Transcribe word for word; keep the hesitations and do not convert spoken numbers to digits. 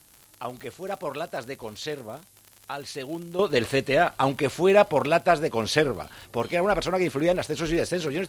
aunque fuera por latas de conserva, al segundo del C T A, aunque fuera por latas de conserva, porque era una persona que influía en ascensos y descensos. Yo